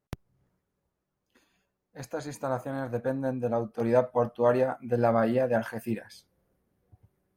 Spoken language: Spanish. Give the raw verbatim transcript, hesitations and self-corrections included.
Estas instalaciones dependen de la Autoridad Portuaria de la Bahía de Algeciras.